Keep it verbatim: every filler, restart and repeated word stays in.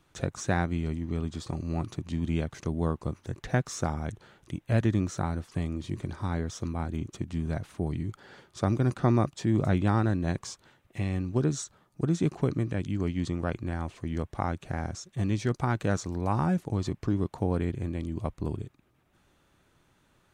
tech savvy, or you really just don't want to do the extra work of the tech side, the editing side of things, you can hire somebody to do that for you. So I'm going to come up to Ayana next. And what is what is the equipment that you are using right now for your podcast? And is your podcast live, or is it pre-recorded and then you upload it?